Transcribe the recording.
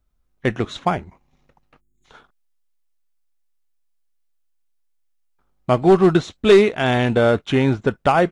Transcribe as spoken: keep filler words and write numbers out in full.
It looks fine. Now go to display and uh, change the type